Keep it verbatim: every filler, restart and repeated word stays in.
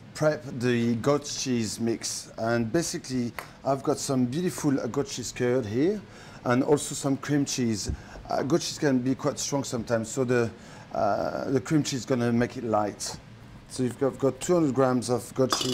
prep the goat cheese mix. And basically, I've got some beautiful uh, goat cheese curd here, and also some cream cheese. Uh, goat cheese can be quite strong sometimes, so the, uh, the cream cheese is gonna make it light. So you've got, got two hundred grams of goat cheese.